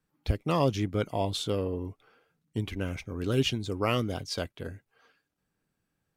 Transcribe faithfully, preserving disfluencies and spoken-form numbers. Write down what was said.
technology, but also international relations around that sector.